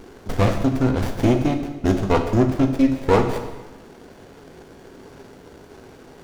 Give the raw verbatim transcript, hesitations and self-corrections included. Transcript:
betrachtete Ästhetik, Literaturkritik, Volks-